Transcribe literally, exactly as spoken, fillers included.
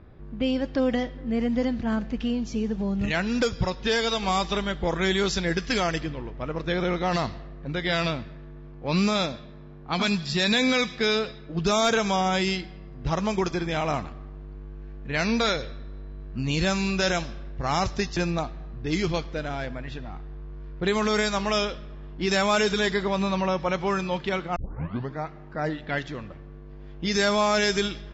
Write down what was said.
ദൈവത്തോട് നിരന്തരം പ്രാർത്ഥിക്കുകയും ചെയ്തു പോകുന്നു. രണ്ട് പ്രത്യേകത മാത്രമേ കൊർന്നേലിയോസിന് എടുത്തു കാണിക്കുന്നുള്ളൂ. പല പ്രത്യേകതകൾ കാണാം. എന്തൊക്കെയാണ്? ഒന്ന്, അവൻ ജനങ്ങൾക്ക് ഉദാരമായി ധർമ്മം കൊടുത്തിരുന്ന ആളാണ്. രണ്ട്, നിരന്തരം പ്രാർത്ഥിച്ചെന്ന ദൈവഭക്തനായ മനുഷ്യനാണ്. പ്രിയമുള്ളവരെ, നമ്മള് ഈ ദേവാലയത്തിലേക്കൊക്കെ വന്ന് നമ്മൾ പലപ്പോഴും നോക്കിയാൽ കാഴ്ചയുണ്ട്. ഈ ദേവാലയത്തിൽ